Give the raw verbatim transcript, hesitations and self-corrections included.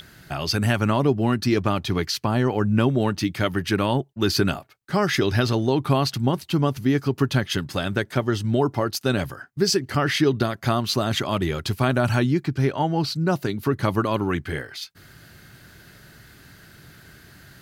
and have an auto warranty about to expire or no warranty coverage at all? Listen up. CarShield has a low-cost month-to-month vehicle protection plan that covers more parts than ever. Visit carshield.com slash audio to find out how you could pay almost nothing for covered auto repairs.